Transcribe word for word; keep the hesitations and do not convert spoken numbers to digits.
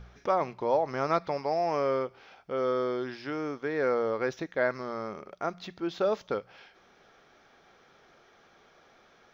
Pas encore, mais en attendant, euh, euh, je vais euh, rester quand même euh, un petit peu soft.